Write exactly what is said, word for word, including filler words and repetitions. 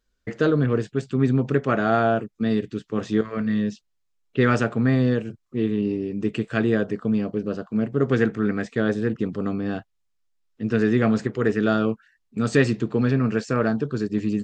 Lo mejor es pues tú mismo preparar, medir tus porciones, qué vas a comer, eh, de qué calidad de comida pues vas a comer, pero pues el problema es que a veces el tiempo no me da. Entonces digamos que por ese lado, no sé, si tú comes en un restaurante, pues es difícil